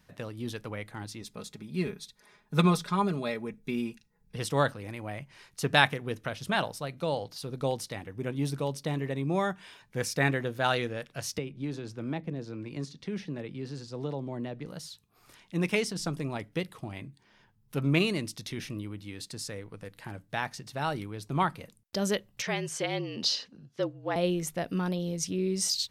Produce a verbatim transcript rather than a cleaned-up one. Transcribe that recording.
They'll use it the way currency is supposed to be used. The most common way would be, historically anyway, to back it with precious metals like gold. So the gold standard. We don't use the gold standard anymore. The standard of value that a state uses, the mechanism, the institution that it uses is a little more nebulous. In the case of something like Bitcoin, the main institution you would use to say that kind of backs its value is the market. Does it transcend the ways that money is used